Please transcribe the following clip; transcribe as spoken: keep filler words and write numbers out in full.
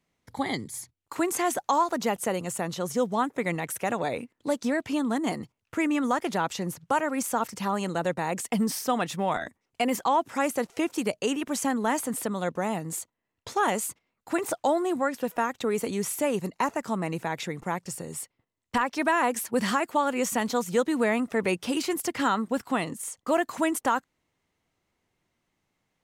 Quince. Quince has all the jet-setting essentials you'll want for your next getaway, like European linen, premium luggage options, buttery soft Italian leather bags, and so much more. And is all priced at fifty to eighty percent less than similar brands. Plus, Quince only works with factories that use safe and ethical manufacturing practices. Pack your bags with high-quality essentials you'll be wearing for vacations to come with Quince. Go to quince dot com.